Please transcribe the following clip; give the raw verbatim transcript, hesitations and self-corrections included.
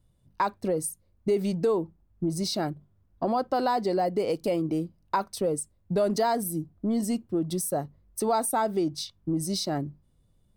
actress; Davido, musician; Omotola Jolade Ekehinde, actress; Don Jazzy, music producer; Tiwa Savage, musician.